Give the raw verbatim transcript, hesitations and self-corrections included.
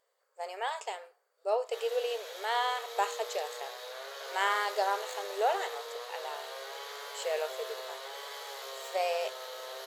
ואני אומרת להם, בואו תגידו לי מה הפחד שלכם, מה גרם לכם לא לענות על השאלות לדוגמה.